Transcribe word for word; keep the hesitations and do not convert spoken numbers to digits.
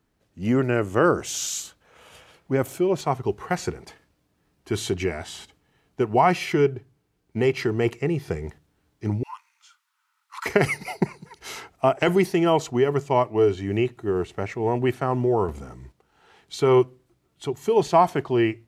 universe. We have philosophical precedent to suggest that why should nature make anything in ones? Okay? uh, everything else we ever thought was unique or special, and we found more of them. So, so philosophically,